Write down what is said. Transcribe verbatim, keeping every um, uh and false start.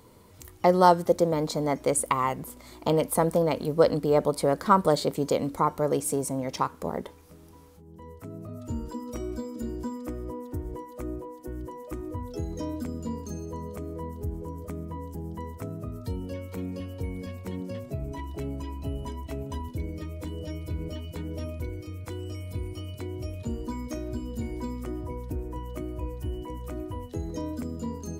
I love the dimension that this adds, and it's something that you wouldn't be able to accomplish if you didn't properly season your chalkboard.